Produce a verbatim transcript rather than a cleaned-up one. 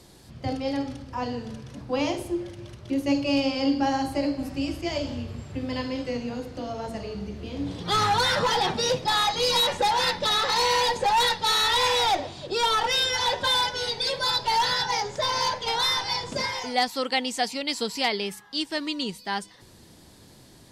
También al juez, yo sé que Él va a hacer justicia y primeramente Dios todo va a salir bien. Abajo la fiscalía se va a caer, se va a caer. Y arriba el feminismo que va a vencer, que va a vencer. Las organizaciones sociales y feministas